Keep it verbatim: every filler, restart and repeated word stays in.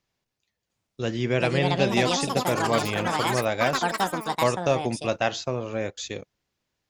L'alliberament de diòxid de carboni en forma de gas porta a completar-se la reacció.